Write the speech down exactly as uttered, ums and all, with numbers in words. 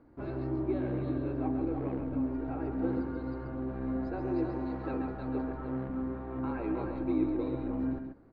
Suddenly felt, I want to be a broadcaster.